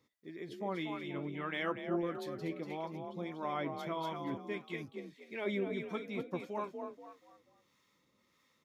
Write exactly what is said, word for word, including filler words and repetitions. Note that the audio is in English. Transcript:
It, it's, it's funny, funny, you know, when you're in airports and taking long plane rides home, you're thinking, you know, you, you put these perform.